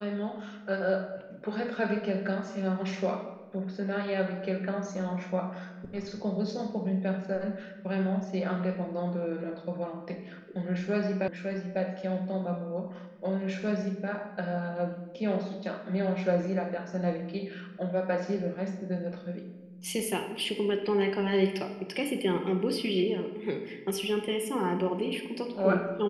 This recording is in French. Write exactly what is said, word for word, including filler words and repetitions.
Vraiment, euh, pour être avec quelqu'un, c'est un choix. Pour se marier avec quelqu'un, c'est un choix. Mais ce qu'on ressent pour une personne, vraiment, c'est indépendant de notre volonté. On ne choisit pas, on ne choisit pas de qui on tombe amoureux. On ne choisit pas euh, qui on soutient, mais on choisit la personne avec qui on va passer le reste de notre vie. C'est ça, je suis complètement d'accord avec toi. En tout cas, c'était un, un beau sujet, un, un sujet intéressant à aborder. Je suis contente qu'on ait Ouais, pu en